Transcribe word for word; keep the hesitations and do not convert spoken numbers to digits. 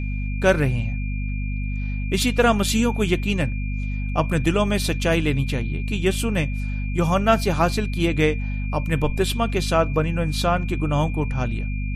کر رہے ہیں۔ اسی طرح مسیحیوں کو یقیناً اپنے دلوں میں سچائی لینی چاہیے کہ یسوع نے یوحنا سے حاصل کیے گئے اپنے بپتسمہ کے ساتھ بنی نوع انسان کے گناہوں کو اٹھا لیا۔